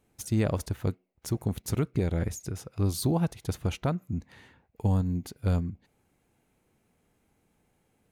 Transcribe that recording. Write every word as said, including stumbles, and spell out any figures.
die ja aus der Zukunft zurückgereist ist. Also so hatte ich das verstanden. Und ähm,